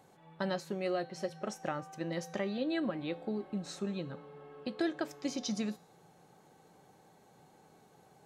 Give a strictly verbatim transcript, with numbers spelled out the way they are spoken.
Она сумела описать пространственное строение молекулы инсулина. И только в тысяча девятьсот